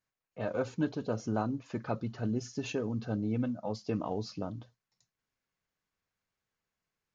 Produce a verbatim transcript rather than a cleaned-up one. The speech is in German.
Er öffnete das Land für kapitalistische Unternehmen aus dem Ausland.